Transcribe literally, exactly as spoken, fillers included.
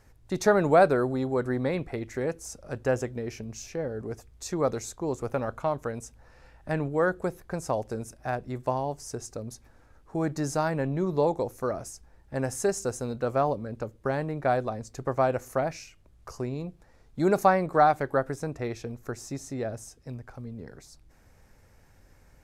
determine whether we would remain Patriots, a designation shared with two other schools within our conference, and work with consultants at Evolve Systems who would design a new logo for us and assist us in the development of branding guidelines to provide a fresh, clean, unifying graphic representation for C C S in the coming years.